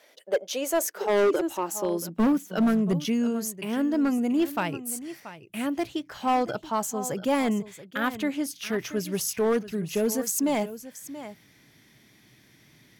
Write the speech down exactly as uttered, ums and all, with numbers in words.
that Jesus called Jesus apostles called both among the Jews among the and Jews among the Nephites, and, the Nephites, and that he called that apostles, he called again, apostles again after his church after was restored, was through, restored Joseph through Joseph Smith,